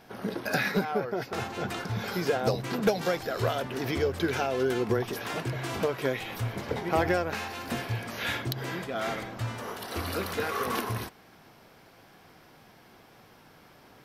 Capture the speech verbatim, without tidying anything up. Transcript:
Hours. He's out. Don't, don't break that rod. If you go too high with it, it'll break it. Okay. I gotta. You got him. Look at that.